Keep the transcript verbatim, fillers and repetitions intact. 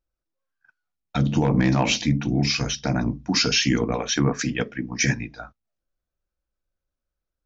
Actualment els títols estan en possessió de la seva filla primogènita.